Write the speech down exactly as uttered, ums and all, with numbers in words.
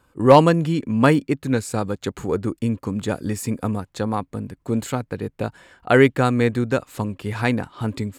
ꯔꯣꯃꯥꯟꯒꯤ ꯃꯩ ꯏꯠꯇꯨꯅ ꯁꯥꯕ ꯆꯐꯨ ꯑꯗꯨ ꯏꯪ ꯀꯨꯝꯖꯥ ꯂꯤꯁꯤꯡ ꯑꯃ ꯆꯃꯥꯄꯟ ꯀꯨꯟꯊ꯭ꯔꯥ ꯇꯔꯦꯠꯇ ꯑꯔꯤꯀꯥꯃꯦꯗꯨꯗ ꯐꯪꯈꯤ ꯍꯥꯏꯅ ꯍꯟꯇꯤꯡ